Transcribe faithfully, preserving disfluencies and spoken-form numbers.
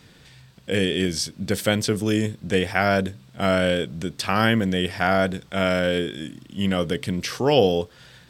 is defensively. They had uh, the time and they had uh, you know the control